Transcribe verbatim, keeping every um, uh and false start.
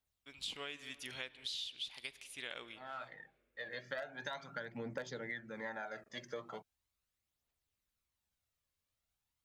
من شوية فيديوهات، مش مش حاجات كتيرة قوي. اه، الإفيهات بتاعته كانت منتشرة جدا يعني على التيك توك.